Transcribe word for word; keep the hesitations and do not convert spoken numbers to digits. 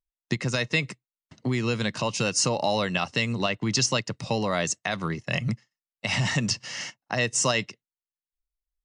because I think we live in a culture that's so all or nothing. Like we just like to polarize everything. And it's like,